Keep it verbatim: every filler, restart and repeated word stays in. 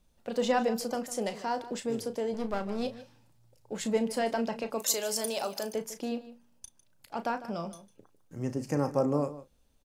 Protože já vím, co tam chci nechat, už vím, co ty lidi baví, už vím, co je tam tak jako přirozený, autentický a tak, no. Mě teďka napadlo,